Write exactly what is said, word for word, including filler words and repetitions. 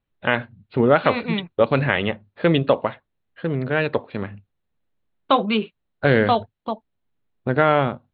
อ่ะสมมติว่าขับเครื่องอืมอืมบินหรือว่าคนหายเงี้ยเครื่องบินตกปะเครื่องบินก็น่าจะตกใช่ไหมตกดิเออตกตกแล้วก็